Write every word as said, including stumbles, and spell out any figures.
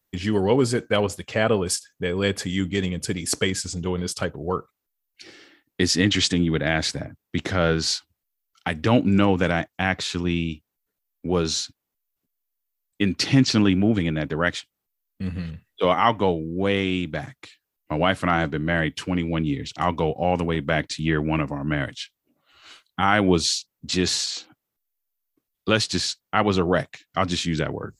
you, or what was it that was the catalyst that led to you getting into these spaces and doing this type of work? It's interesting you would ask that, because I don't know that I actually was intentionally moving in that direction. Mm-hmm. So I'll go way back. My wife and I have been married twenty-one years. I'll go all the way back to year one of our marriage. I was just, let's just, I was a wreck. I'll just use that word.